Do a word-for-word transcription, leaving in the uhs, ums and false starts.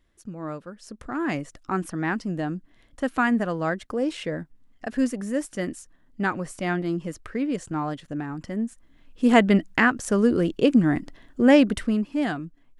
moreover, surprised, on surmounting them, to find that a large glacier, of whose existence, notwithstanding his previous knowledge of the mountains, he had been absolutely ignorant, lay between him